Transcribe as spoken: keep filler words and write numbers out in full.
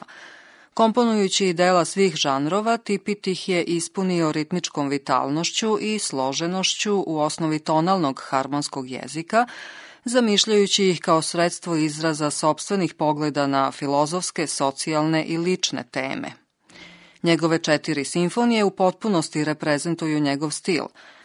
Komponujući dela svih žanrova, Tipit ih je ispunio ritmičkom vitalnošću i složenošću u osnovi tonalnog harmonskog jezika, zamišljajući ih kao sredstvo izraza sopstvenih pogleda na filozofske, socijalne i lične teme. Njegove četiri simfonije u potpunosti reprezentuju njegov stil,